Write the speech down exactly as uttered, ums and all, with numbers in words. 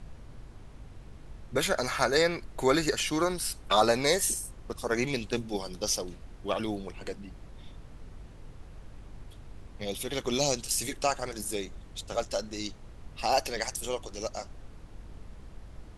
باشا انا حاليا كواليتي اشورنس على ناس متخرجين من طب وهندسه و- وعلوم والحاجات دي. يعني الفكره كلها انت السي في بتاعك عامل ازاي، اشتغلت قد ايه، حققت نجاحات في شغلك ولا لا.